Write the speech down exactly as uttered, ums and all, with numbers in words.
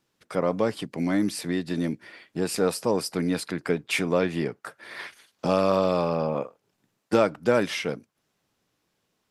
В Карабахе, по моим сведениям, если осталось, то несколько человек. А, так, дальше.